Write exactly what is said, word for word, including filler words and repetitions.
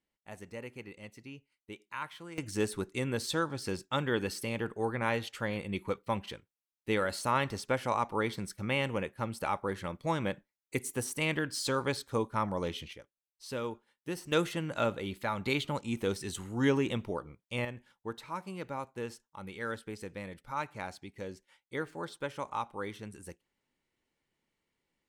as a dedicated entity, they actually exist within the services under the standard organize, train, and equip function. They are assigned to Special Operations Command when it comes to operational employment. It's the standard service COCOM relationship. So this notion of a foundational ethos is really important, and we're talking about this on the Aerospace Advantage podcast because Air Force Special Operations is a